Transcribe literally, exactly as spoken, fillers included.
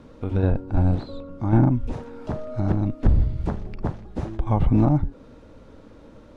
of it as I am. Um, apart from that,